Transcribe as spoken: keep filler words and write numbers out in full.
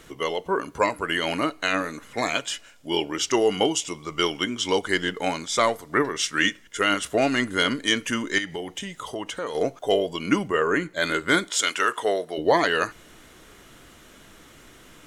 Developer and property owner Aaron Flatch will restore most of the buildings located on South River Street, transforming them into a boutique hotel called the Newberry, an event center called the Wire,